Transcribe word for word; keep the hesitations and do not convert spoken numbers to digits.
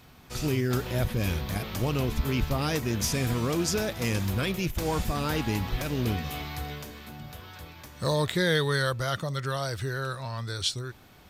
Clear F M at one oh three point five in Santa Rosa and ninety-four point five in Petaluma. Okay, we are back on the drive here on this third.